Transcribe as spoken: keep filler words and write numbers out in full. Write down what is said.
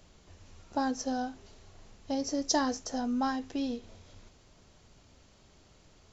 But uh, it just might be.